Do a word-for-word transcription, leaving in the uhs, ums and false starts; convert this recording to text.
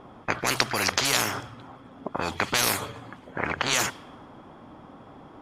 ¿A cuánto por el Kia? ¿O qué pedo? El Kia.